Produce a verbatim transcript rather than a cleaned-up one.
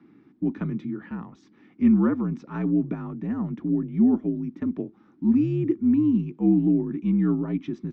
will come into your house. In reverence I will bow down toward your holy temple. Lead me, O Lord, in your righteousness